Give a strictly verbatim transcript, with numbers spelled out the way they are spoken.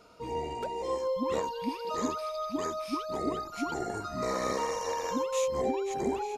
Snore, snore, snore, snore, snore, snore, snore.